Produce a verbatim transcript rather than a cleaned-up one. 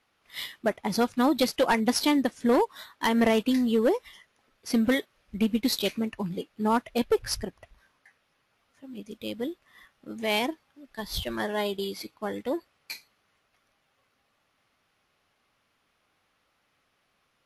But as of now, just to understand the flow, I am writing you a simple D B two statement only, not epic script. From the table where customer I D is equal to